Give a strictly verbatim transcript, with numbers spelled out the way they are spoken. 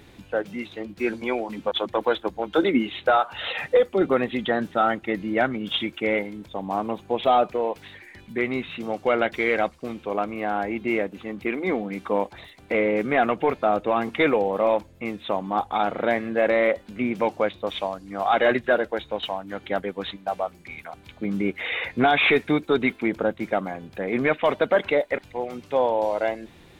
di sentirmi unico sotto questo punto di vista, e poi con esigenza anche di amici che insomma hanno sposato benissimo quella che era appunto la mia idea di sentirmi unico, e mi hanno portato anche loro insomma a rendere vivo questo sogno, a realizzare questo sogno che avevo sin da bambino. Quindi nasce tutto di qui praticamente. Il mio forte perché è appunto rendere